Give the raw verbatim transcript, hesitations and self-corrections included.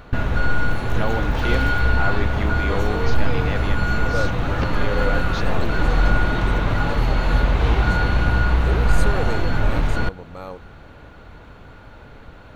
Joe and Kim, I review the old Scandinavian movies from Euro and Star. There is certainly a maximum amount